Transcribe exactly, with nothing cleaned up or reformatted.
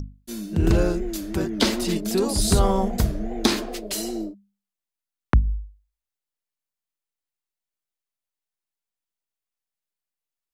Le petit ourson.